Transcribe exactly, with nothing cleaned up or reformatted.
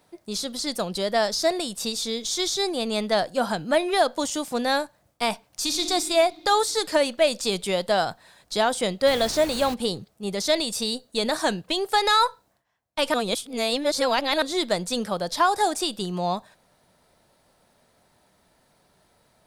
你是不是总觉得生理期时湿湿黏黏的，又很闷热不舒服呢？哎，其实这些都是可以被解决的，只要选对了生理用品，你的生理期也能很缤纷哦。爱看也许呢，因为是玩日本进口的超透气底膜。